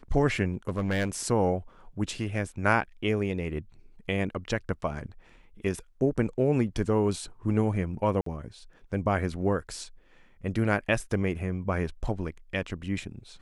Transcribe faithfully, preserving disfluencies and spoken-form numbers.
portion of a man's soul which he has not alienated and objectified is open only to those who know him otherwise than by his works, and do not estimate him by his public attributions.